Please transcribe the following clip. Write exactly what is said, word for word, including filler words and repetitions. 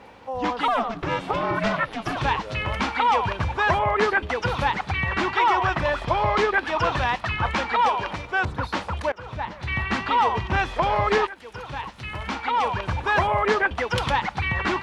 You can get with this. Fat. You can get with this. Oh, you can get with fat. You can get with this. Oh, you can get with that. I think you can get with this because this is where it's at. You can get with this. Oh, you can get with fat. You can get with this. Oh, you can get with fat.